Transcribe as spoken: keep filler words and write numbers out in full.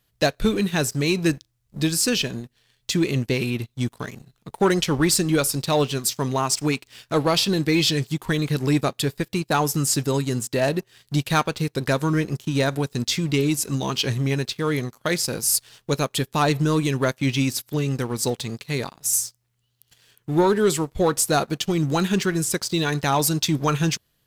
that Putin has made the, the decision to invade Ukraine. According to recent U S intelligence from last week, a Russian invasion of Ukraine could leave up to fifty thousand civilians dead, decapitate the government in Kiev within two days, and launch a humanitarian crisis with up to five million refugees fleeing the resulting chaos. Reuters reports that between one hundred sixty-nine thousand to one hundred